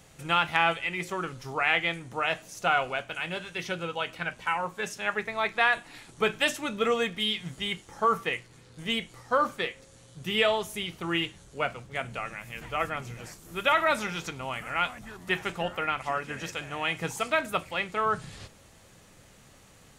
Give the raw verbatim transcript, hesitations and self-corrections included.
not have any sort of dragon breath style weapon. I know that they showed the like kind of power fist and everything like that, but this would literally be the perfect, the perfect D L C three weapon. We got a Dogground here. The Doggrounds are just, the Doggrounds are just annoying. They're not difficult, they're not hard, they're just annoying, because sometimes the flamethrower,